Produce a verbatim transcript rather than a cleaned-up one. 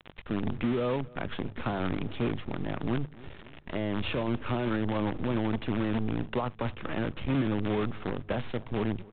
between duo. Actually, Connery and Cage won that one. And Sean Connery went on to win the Blockbuster Entertainment Award for Best Supporting